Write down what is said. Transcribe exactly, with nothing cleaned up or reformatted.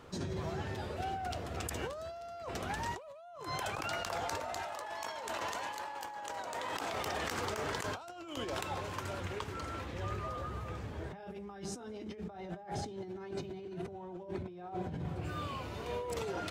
Having my son injured by a vaccine in nineteen eighty-four woke me up.